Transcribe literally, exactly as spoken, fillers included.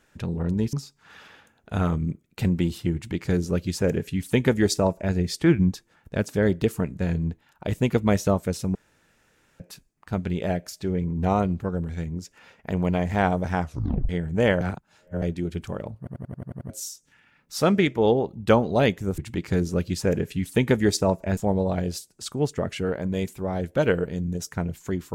to learn these things um, can be huge. Because like you said, if you think of yourself as a student, that's very different than I think of myself as someone at company X doing non-programmer things. And when I have a half here and there, or I do a tutorial. It's, some people don't like the because like you said, if you think of yourself as formalized school structure and they thrive better in this kind of free